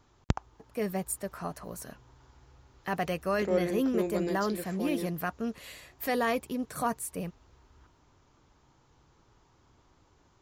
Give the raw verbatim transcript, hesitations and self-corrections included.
Gewetzte Korthose. Aber der goldene Golden Ring mit dem blauen Familienwappen verleiht ihm trotzdem